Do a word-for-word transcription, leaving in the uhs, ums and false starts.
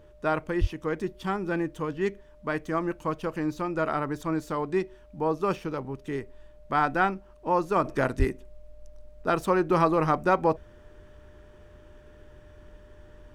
در پی شکایت چند زن تاجیک به اتهام قاچاق انسان در عربستان سعودی بازداشت شده بود که بعداً آزاد گردید. در سال دو هزار و هفده با